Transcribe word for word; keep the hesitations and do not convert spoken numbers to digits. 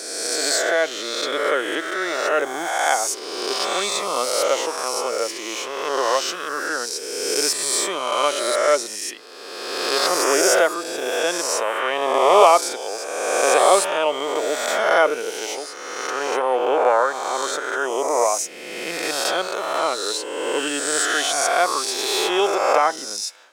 Special counsel investigation into Russian interference that has consumed much of his presidency. Trump's latest effort to defend himself ran into new obstacles as the House panel moved to hold two cabinet officials, Attorney General Bill Barr and Commerce Secretary Wilbur Ross, in contempt of Congress over the administration's efforts to shield documents